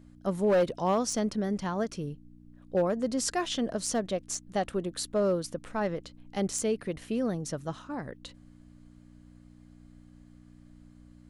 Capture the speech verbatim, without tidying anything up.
Avoid all sentimentality or the discussion of subjects that would expose the private and sacred feelings of the heart.